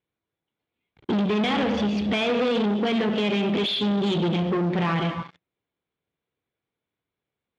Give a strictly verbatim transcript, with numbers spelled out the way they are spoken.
Il denaro si spese in quello che era imprescindibile comprare.